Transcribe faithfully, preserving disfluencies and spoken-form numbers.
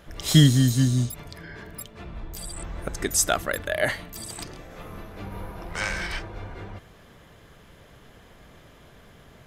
Hee hee hee. That's good stuff right there.